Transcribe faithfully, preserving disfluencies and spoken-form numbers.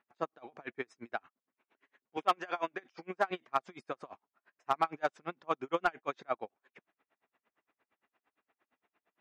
섰다고 발표했습니다. 부상자 가운데 중상이 다수 있어서 사망자 수는 더 늘어날 것이라고